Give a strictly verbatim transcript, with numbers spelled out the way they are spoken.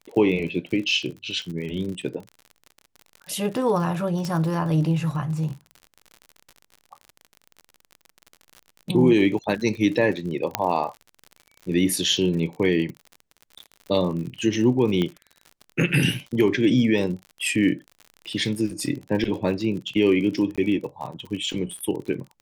拖延，有些推迟，是什么原因？你觉得？其实对我来说，影响最大的一定是环境。如果有一个环境可以带着你的话，你的意思是你会，嗯，就是如果你有这个意愿去提升自己，但这个环境也有一个助推力的话，你就会这么去做，对吗？